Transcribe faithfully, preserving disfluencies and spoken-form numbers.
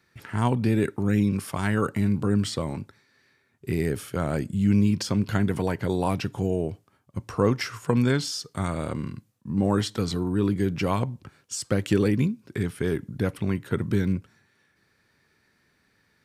How did it rain fire and brimstone? If uh, you need some kind of a, like a logical approach from this, um, Morris does a really good job speculating if it definitely could have been